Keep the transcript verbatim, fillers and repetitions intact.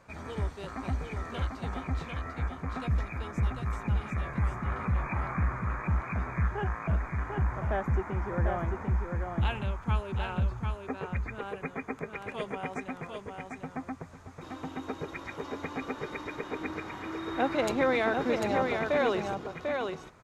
A little bit, but not too much, not too much. Definitely feels like it's nice, like it's How fast do you think you were going? Do you think you were going? I don't know, probably about, I don't know, probably about, I don't know, twelve miles an hour, twelve miles an hour. Okay, here we are, okay, cruising here we are, fairly, fairly.